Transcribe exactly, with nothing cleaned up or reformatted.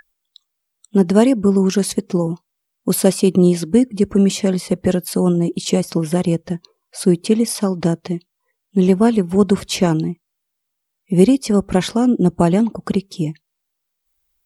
На дворе было уже светло. У соседней избы, где помещались операционная и часть лазарета, суетились солдаты, наливали воду в чаны. Веретьева прошла на полянку к реке.